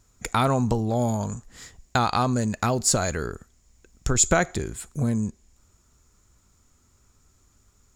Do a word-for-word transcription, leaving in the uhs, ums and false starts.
I don't belong. Uh, I'm an outsider perspective when